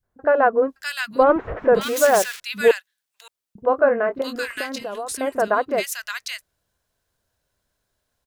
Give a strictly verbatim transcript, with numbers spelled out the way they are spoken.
ताका लागून बॉम्ब सर्ती वेळार उपकरणाचें लुकसाण जावप हें सदांचें